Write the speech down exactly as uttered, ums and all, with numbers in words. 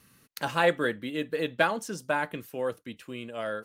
a hybrid. It it bounces back and forth between our